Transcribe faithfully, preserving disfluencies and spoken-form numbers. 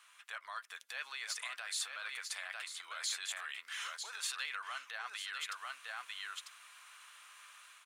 that marked the deadliest anti-Semitic attack in U S history. With us today to run down the years to run down the years.